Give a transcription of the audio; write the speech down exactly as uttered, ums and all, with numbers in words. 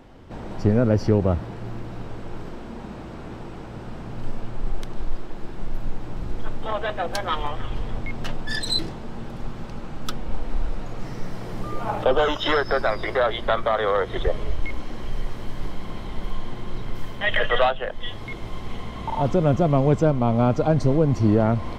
现在来修吧。那我在等在哪啊？德州一七二车长停掉一三八六二，谢谢。十八线。啊，这人在忙，我在忙啊，这安全问题啊。